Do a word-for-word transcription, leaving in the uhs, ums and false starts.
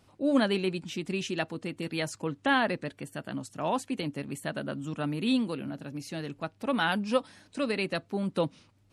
Una delle vincitrici la potete riascoltare perché è stata nostra ospite, intervistata da Azzurra Meringoli, una trasmissione del quattro maggio. Troverete appunto